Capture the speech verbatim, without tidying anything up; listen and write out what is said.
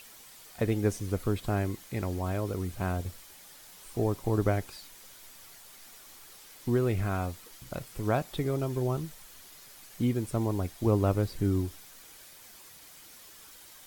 I think this is the first time in a while that we've had four quarterbacks really have a threat to go number one. Even someone like Will Levis, who